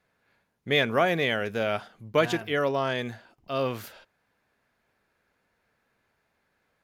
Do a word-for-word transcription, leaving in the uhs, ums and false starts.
Man, Ryanair, the budget Man. airline of